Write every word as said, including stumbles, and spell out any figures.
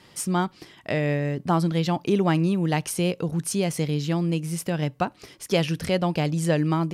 Euh, dans une région éloignée où l'accès routier à ces régions n'existerait pas, ce qui ajouterait donc à l'isolement